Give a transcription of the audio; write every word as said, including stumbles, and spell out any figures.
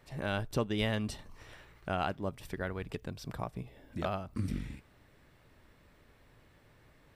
uh, till the end. Uh, I'd love to figure out a way to get them some coffee. Yeah. Uh,